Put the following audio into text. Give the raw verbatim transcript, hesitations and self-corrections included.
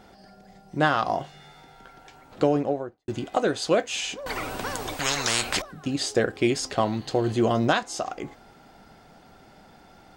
Now, going over to the other switch, we'll make the staircase come towards you on that side.